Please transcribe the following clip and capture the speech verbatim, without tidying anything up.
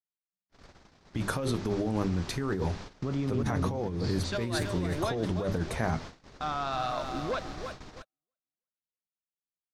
because of the woolen material, what do you the mean? Pakol is so basically like, a cold what, weather cap. Uh, what, what?